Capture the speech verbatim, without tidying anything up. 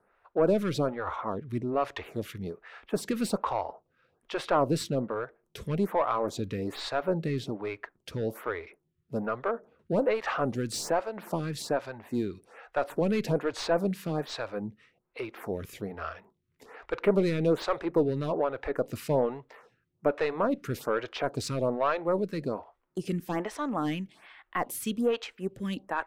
Whatever's on your heart, we'd love to hear from you. Just give us a call. Just dial this number twenty-four hours a day, seven days a week, toll free. The number? one eight hundred seven five seven V I E W. That's one eight hundred seven five seven eight four three nine. But Kimberly, I know some people will not want to pick up the phone, but they might prefer to check us out online. Where would they go? You can find us online at c b h viewpoint dot